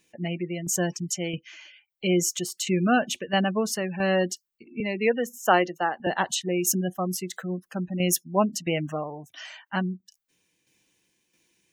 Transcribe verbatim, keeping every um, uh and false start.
maybe the uncertainty is just too much. But then I've also heard, you know, the other side of that, that actually some of the pharmaceutical companies want to be involved. And